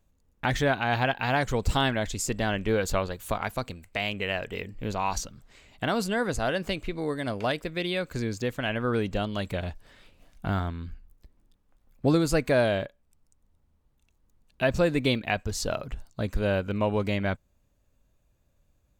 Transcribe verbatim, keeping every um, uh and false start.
Actually, I had I had actual time to actually sit down and do it, so I was like, I fucking banged it out, dude. It was awesome. And I was nervous. I didn't think people were going to like the video because it was different. I never really done like a, um, well, it was like a, I played the game Episode, like the, the mobile game. Ep-